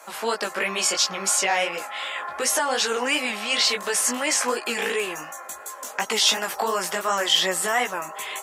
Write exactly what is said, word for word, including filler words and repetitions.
Фото при місячнім сяйві, писала журливі вірші без смислу і рим. А те, що навколо здавалось вже зайвим,